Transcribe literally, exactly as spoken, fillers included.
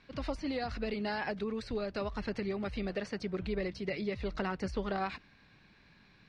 بتفاصيل أخبارنا، الدروس توقفت اليوم في مدرسة بورقيبة الابتدائية في القلعة الصغرى